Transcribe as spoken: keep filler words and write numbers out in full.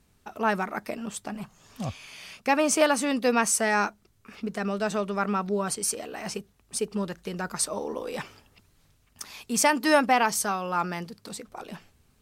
laivanrakennustani. No. Kävin siellä syntymässä ja mitä me oltaisiin oltu varmaan vuosi siellä ja sitten sit muutettiin takaisin Ouluun. Ja isän työn perässä ollaan menty tosi paljon.